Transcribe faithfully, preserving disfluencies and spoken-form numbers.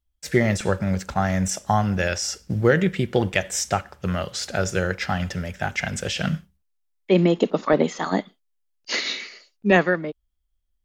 experience working with clients on this, where do people get stuck the most as they're trying to make that transition? They make it before they sell it. Never make